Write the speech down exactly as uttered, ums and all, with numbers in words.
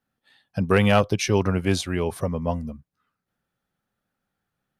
and bring out the children of Israel from among them.